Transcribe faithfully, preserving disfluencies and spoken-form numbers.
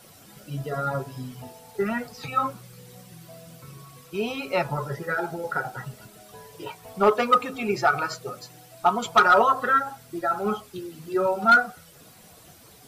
Villavicencio y, eh, por decir algo, Cartagena. Bien, no tengo que utilizarlas todas. Vamos para otra, digamos, idioma